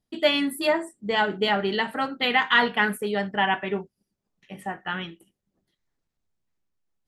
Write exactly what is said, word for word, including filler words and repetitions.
Penitencias de, de abrir la frontera, alcancé yo a entrar a Perú. Exactamente.